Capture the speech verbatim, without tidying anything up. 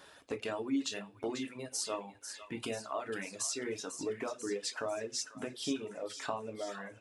The Galwegian, believing it so, began uttering a series of lugubrious cries, the keen of Connemara.